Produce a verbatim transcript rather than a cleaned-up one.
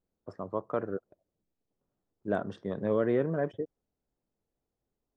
اصلا بفكر. لا مش ليون، هو ريال ما لعبش.